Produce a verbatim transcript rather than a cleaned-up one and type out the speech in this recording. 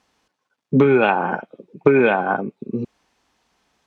เบื่อเบื่อ